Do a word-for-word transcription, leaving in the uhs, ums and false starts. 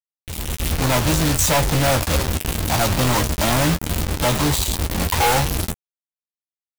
When I visited South America, I had dinner with Aaron, Douglas, Nicole,